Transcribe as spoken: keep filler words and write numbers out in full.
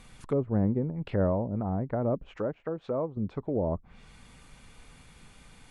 Goes Rangan and Carol and I got up, stretched ourselves, and took a walk.